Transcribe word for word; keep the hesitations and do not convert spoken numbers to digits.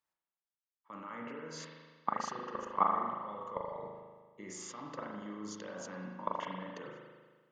Anhydrous isopropyl alcohol is sometimes used as an alternative.